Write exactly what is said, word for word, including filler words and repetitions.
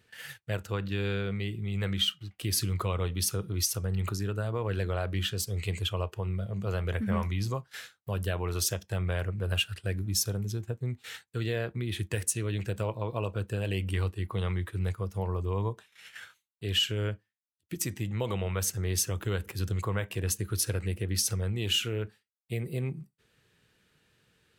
mert hogy mi, mi nem is készülünk arra, hogy vissza, visszamenjünk az irodába, vagy legalábbis ez önkéntes alapon az emberekre mm. van bízva. Nagyjából ez a szeptemberben esetleg visszarendeződhetünk. De ugye mi is egy tech cég vagyunk, tehát alapvetően eléggé hatékonyan működnek otthonról a dolgok. És picit így magamon veszem észre a következőt, amikor megkérdezték, hogy szeretnék-e visszamenni, és én, én